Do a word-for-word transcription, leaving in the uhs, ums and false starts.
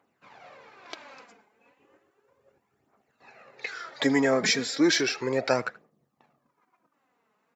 Ты меня вообще слышишь? Мне так